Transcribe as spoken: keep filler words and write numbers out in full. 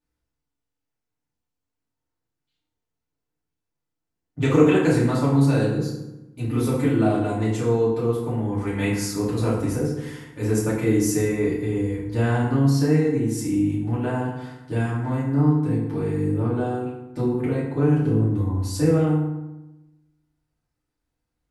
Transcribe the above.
Yo creo que la canción más famosa de ellos, incluso que la, la han hecho otros como remakes, otros artistas, es esta que dice, eh, ya no sé disimular, llamo y no te puedo hablar, tu recuerdo no se va.